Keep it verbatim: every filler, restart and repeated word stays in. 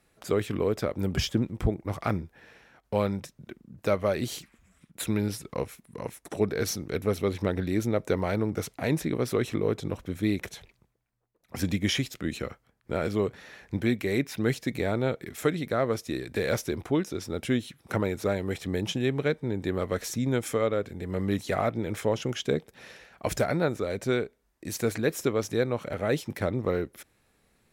solche Leute ab einem bestimmten Punkt noch an. Und da war ich zumindest auf, aufgrund dessen etwas, was ich mal gelesen habe, der Meinung, das Einzige, was solche Leute noch bewegt, sind die Geschichtsbücher. Also ein Bill Gates möchte gerne, völlig egal, was die, der erste Impuls ist, natürlich kann man jetzt sagen, er möchte Menschenleben retten, indem er Vakzine fördert, indem er Milliarden in Forschung steckt. Auf der anderen Seite ist das Letzte, was der noch erreichen kann, weil